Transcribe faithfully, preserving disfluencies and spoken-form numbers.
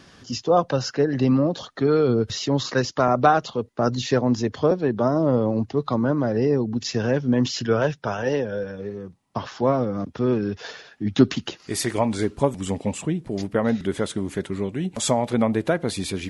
histoire parce qu'elle démontre que euh, si on se laisse pas abattre par différentes épreuves, eh ben euh, on peut quand même aller au bout de ses rêves, même si le rêve paraît euh, parfois un peu utopique. Et ces grandes épreuves vous ont construit pour vous permettre de faire ce que vous faites aujourd'hui. Sans rentrer dans le détail, parce qu'il ne s'agit